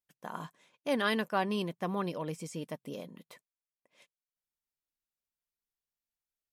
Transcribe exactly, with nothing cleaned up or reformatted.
En ainakaan niin, että moni olisi siitä tiennyt.